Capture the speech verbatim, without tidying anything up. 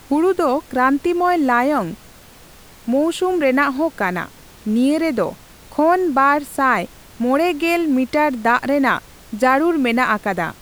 ᱦᱩᱲᱩ ᱫᱚ ᱠᱨᱟᱱᱛᱤᱢᱚᱭ ᱞᱟᱭᱚᱝ ᱢᱳᱣᱥᱩᱢ ᱨᱮᱱᱟᱜ ᱦᱚᱸ ᱠᱟᱱᱟ᱾ ᱱᱤᱭᱟᱹ ᱨᱮᱫᱚ ᱠᱷᱚᱱ ᱵᱟᱨ ᱥᱟᱭ ᱢᱚᱲᱮ ᱜᱮᱞ ᱢᱤᱴᱟᱨ ᱫᱟᱜ ᱨᱮᱱᱟᱜ ᱡᱟᱹᱨᱩᱲ ᱢᱮᱱᱟᱜ ᱟᱠᱟᱫᱟ᱾